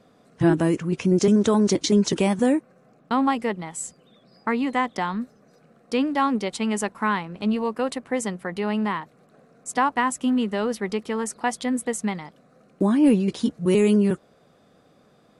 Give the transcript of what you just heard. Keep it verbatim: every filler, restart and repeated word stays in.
How about we can ding-dong ditching together? Oh my goodness. Are you that dumb? Ding-dong ditching is a crime and you will go to prison for doing that. Stop asking me those ridiculous questions this minute. Why are you keep wearing your